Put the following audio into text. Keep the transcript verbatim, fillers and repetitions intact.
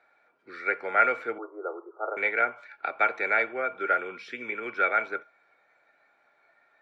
Us recomano fer bullir la botifarra negra a part en aigua durant uns cinc minuts abans de